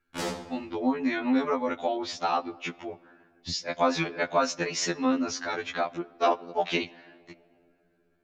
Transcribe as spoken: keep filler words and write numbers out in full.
Rondônia, eu não lembro agora qual o estado, tipo, é quase, é quase três semanas, cara, de carro. Tá, ok.